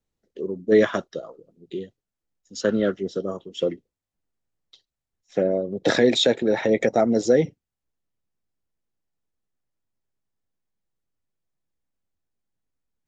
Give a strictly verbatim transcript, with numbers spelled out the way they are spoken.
أوروبية حتى أو أمريكية، في ثانية الرسالة هتوصل. فمتخيل شكل الحياة كانت عاملة إزاي؟